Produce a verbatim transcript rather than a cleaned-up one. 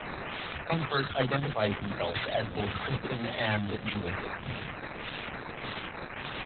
Comfort identifies themselves as both Christian and Jewish.